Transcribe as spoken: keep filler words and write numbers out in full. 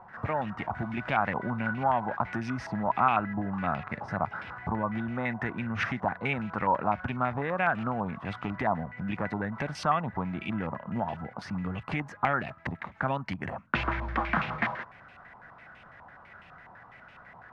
pronti a pubblicare un nuovo attesissimo album che sarà probabilmente in uscita entro la primavera. Noi ci ascoltiamo, pubblicato da Intersony, quindi il loro nuovo singolo Kids Are Electric. Come on Tigre.